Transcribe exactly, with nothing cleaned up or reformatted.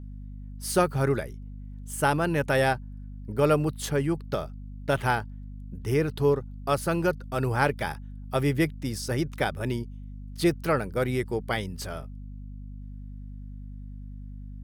सकहरूलाई सामान्यतया गलमुच्छयुक्त तथा धेरथोर असङ्गत अनुहारका अभिव्यक्तिसहितका भनी चित्रण गरिएको पाइन्छ।